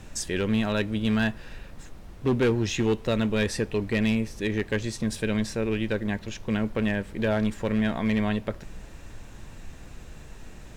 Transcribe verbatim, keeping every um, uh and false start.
svědomí, ale jak vidíme v průběhu života, nebo jestli je to geny, že každý s tím svědomím se rodí tak nějak trošku neúplně v ideální formě a minimálně pak